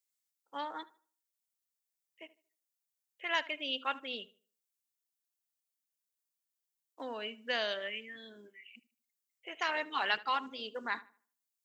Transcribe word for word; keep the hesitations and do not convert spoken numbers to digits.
Ơ, ơ. Thế thế là cái gì? Con gì? Ôi giời ơi! Thế sao em hỏi là con gì cơ mà?